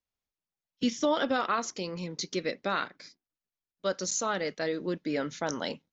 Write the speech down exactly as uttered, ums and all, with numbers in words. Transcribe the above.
He thought about asking him to give it back, but decided that it would be unfriendly.